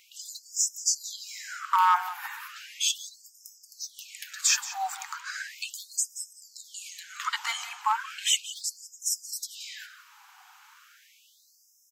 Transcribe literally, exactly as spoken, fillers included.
А этот шиповник, это липа.